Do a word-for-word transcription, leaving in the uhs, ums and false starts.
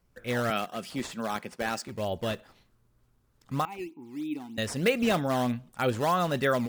era of Houston Rockets basketball. But my read on this, and maybe I'm wrong. I was wrong on the Daryl